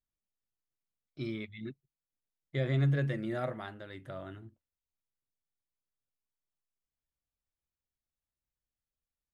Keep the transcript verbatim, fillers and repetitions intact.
Y, bien- y es bien entretenido armándolo y todo, ¿no?